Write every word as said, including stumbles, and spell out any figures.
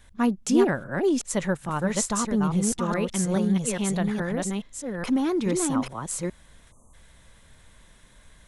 My dear, yeah, said her father, stopping in his story and laying his hand on hers. Command yourself.